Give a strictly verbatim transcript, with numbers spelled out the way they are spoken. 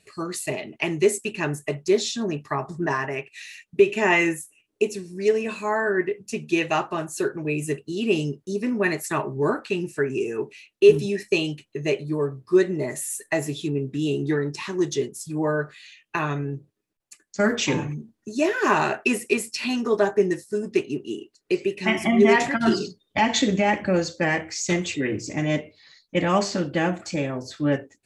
person. And this becomes additionally problematic because it's really hard to give up on certain ways of eating, even when it's not working for you, if mm-hmm. you think that your goodness as a human being, your intelligence, your um, virtue, um, yeah, is is tangled up in the food that you eat. It becomes and, and really that tricky. Goes, actually, that goes back centuries, and it it also dovetails with